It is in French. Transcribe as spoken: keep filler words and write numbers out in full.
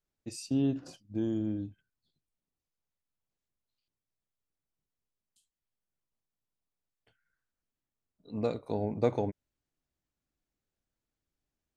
Nécessite de... D'accord, d'accord.